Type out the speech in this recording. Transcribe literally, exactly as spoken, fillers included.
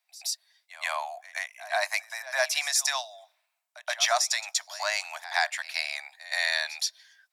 you know, I think that, that team is still adjusting to playing with Patrick Kane, and